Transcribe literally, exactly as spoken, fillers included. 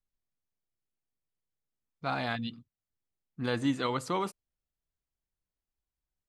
لا يعني لذيذ أوي، بس هو بس